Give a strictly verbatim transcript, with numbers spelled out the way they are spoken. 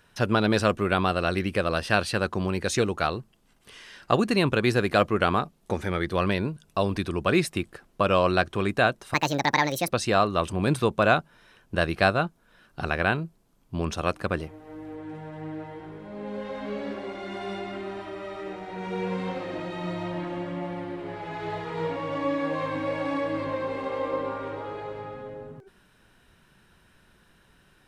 Setmana més al programa de la lírica de la xarxa de comunicació local. Avui teníem previst dedicar el programa, com fem habitualment, a un títol operístic, però l'actualitat fa que hàgim de preparar una edició especial dels moments d'òpera dedicada a la gran Montserrat Caballé.